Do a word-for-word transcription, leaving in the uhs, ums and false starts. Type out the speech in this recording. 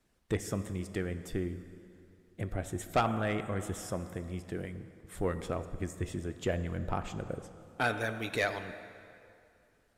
this something he's doing to impress his family, or is this something he's doing for himself because this is a genuine passion of his? And then we get on